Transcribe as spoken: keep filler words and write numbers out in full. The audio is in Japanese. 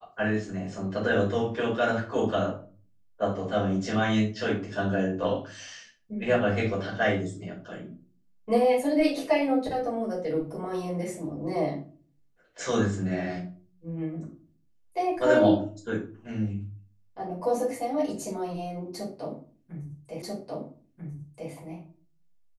あれですね、その、例えば東京から福岡だと多分いちまん円ちょいって考えると、うん。やっぱ結構高いですね、やっぱり。ねえ、それで行き帰り乗っちゃうともうだってろくまん円ですもんね。そうですね。うん。で、帰り、まあでも、そう、うん。あの、高速船はいちまん円ちょっと、うん、で、ちょっと、うん、ですね。